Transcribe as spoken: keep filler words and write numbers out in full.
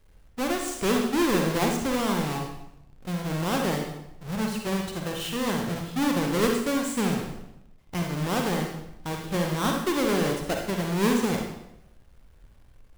Let us stay here and rest a while. And the mother, let us row to the shore and hear the waves there sing. And the mother, I care not for the words, but for the music.